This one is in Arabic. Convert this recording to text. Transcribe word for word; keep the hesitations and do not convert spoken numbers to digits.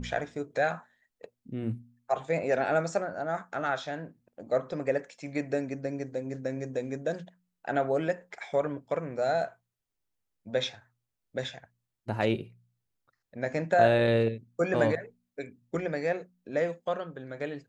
مش عارف إيه وبتاع. إمم. حرفيًا يعني أنا مثلًا أنا أنا عشان جرّبت مجالات كتير جدًا، جدًا، جدًا، جدًا، جدًا، جدًا، أنا باقول لك حوار المقارنة ده بشع، بشع. ده حقيقي. إنّك أنت آآ كل آه. مجال ال كل مجال لا يُقارن بالمجال الت